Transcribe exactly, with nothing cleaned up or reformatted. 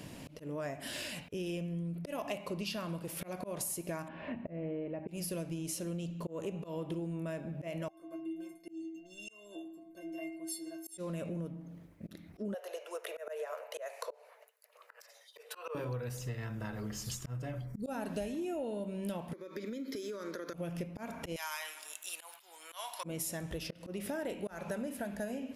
lo è. E, però ecco, diciamo che fra la Corsica, eh, la penisola di Salonicco e Bodrum, beh no, probabilmente io prenderei in considerazione uno, una delle due prime varianti, ecco. E tu dove vorresti andare quest'estate? Guarda, io no, probabilmente io andrò da qualche parte a, in autunno, come sempre cerco di fare. Guarda, a me francamente